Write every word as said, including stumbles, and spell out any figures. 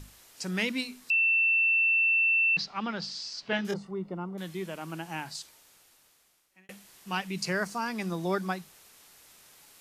to maybe, I'm going to spend this week and I'm going to do that. I'm going to ask. And it might be terrifying and the Lord might